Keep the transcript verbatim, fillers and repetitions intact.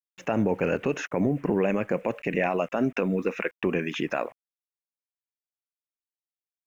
està en boca de tots com un problema que pot crear la tan temuda fractura digital.